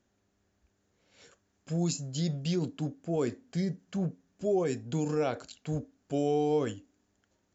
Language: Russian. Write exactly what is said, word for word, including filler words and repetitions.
пусть дебил тупой ты тупой дурак тупой